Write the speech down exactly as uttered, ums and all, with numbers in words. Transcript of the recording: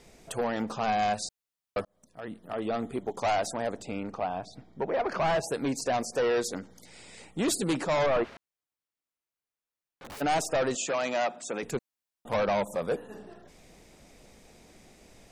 auditorium class, our, our, our young people class, and we have a teen class. But we have a class that meets downstairs, and it used to be called our... And I started showing up, so they took part off of it.